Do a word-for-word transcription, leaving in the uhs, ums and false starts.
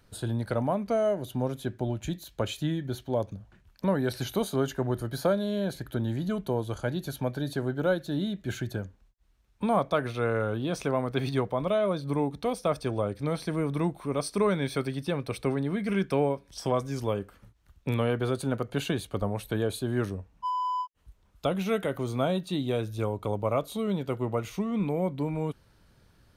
После некроманта вы сможете получить почти бесплатно. Ну, если что, ссылочка будет в описании. Если кто не видел, то заходите, смотрите, выбирайте и пишите. Ну, а также, если вам это видео понравилось вдруг, то ставьте лайк. Но если вы вдруг расстроены все-таки тем, что вы не выиграли, то с вас дизлайк. Но и обязательно подпишись, потому что я все вижу. Также, как вы знаете, я сделал коллаборацию, не такую большую, но думаю...